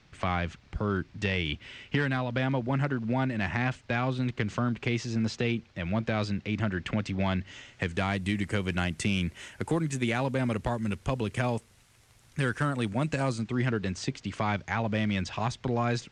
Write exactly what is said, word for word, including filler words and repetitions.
five per day. Here in Alabama, one hundred one and a half thousand confirmed cases in the state, and one thousand eight hundred twenty-one have died due to COVID nineteen. According to the Alabama Department of Public Health, there are currently one thousand three hundred sixty-five Alabamians hospitalized